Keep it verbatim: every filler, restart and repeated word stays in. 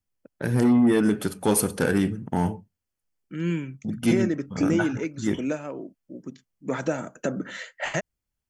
هي اللي بتتكاثر تقريبا، اه. امم هي بتجيب اللي بتلي آه، لحم الايجز كتير. كلها و- وبت- لوحدها. طب